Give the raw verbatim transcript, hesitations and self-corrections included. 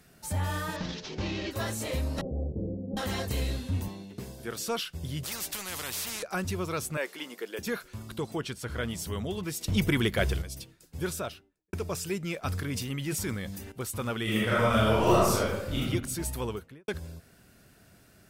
Версаж – единственная в России антивозрастная клиника для тех, кто хочет сохранить свою молодость и привлекательность. Версаж – это последние открытия медицины, восстановление гормонального баланса, инъекции стволовых клеток,